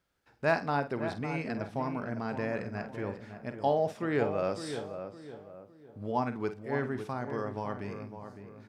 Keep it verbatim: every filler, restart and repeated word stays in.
That night there was me and the farmer and my dad in that field, and all three of us wanted with every fiber of our being